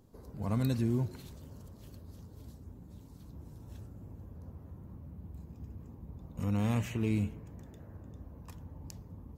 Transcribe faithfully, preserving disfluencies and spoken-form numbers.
what I'm gonna do I'm gonna actually